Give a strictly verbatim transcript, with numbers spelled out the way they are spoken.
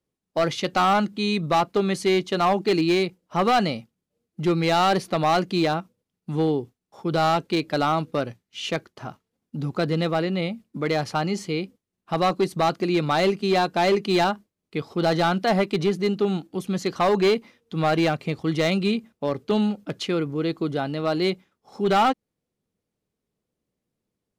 اور شیطان کی باتوں میں سے چناؤ کے لیے ہوا نے جو معیار استعمال کیا وہ خدا کے کلام پر شک تھا۔ دھوکہ دینے والے نے بڑے آسانی سے ہوا کو اس بات کے لیے مائل کیا قائل کیا کہ خدا جانتا ہے کہ جس دن تم اس میں سے کھاؤ گے تمہاری آنکھیں کھل جائیں گی اور تم اچھے اور برے کو جاننے والے خدا